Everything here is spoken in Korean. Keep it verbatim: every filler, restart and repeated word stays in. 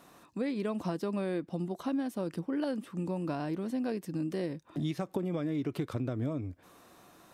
왜 이런 과정을 번복하면서 이렇게 혼란을 준 건가 이런 생각이 드는데 이 사건이 만약에 이렇게 간다면